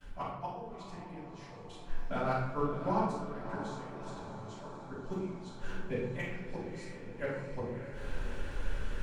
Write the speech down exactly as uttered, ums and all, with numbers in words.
I've always taken the choice, and I've heard lots of actors say this to me, please, that any place they ever play